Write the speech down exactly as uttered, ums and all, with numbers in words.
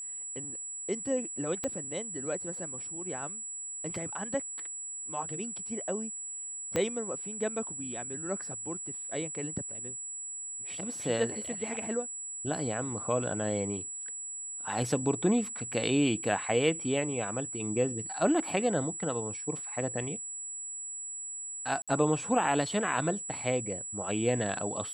ان انت لو انت فنان دلوقتي مثلا مشهور يا عم، انت هيبقى عندك معجبين كتير قوي دايما واقفين جنبك وبيعملوا لك سبورت في ايا كان اللي انت بتعمله. مش لا بس مش انت تحس ان دي حاجه حلوه؟ لا يا عم خالص، انا يعني هيسبورتوني في ك- كايه كحياتي، يعني عملت انجاز بت... اقول لك حاجه، انا ممكن ابقى مشهور في حاجه تانية، أ- ابقى مشهور علشان عملت حاجه معينه او